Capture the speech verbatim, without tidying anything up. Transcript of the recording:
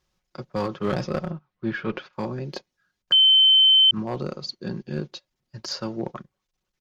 about whether we should find models in it, and so on.